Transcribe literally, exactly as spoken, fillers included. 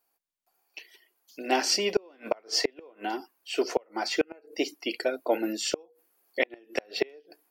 Nacido en Barcelona, su formación artística comenzó en el taller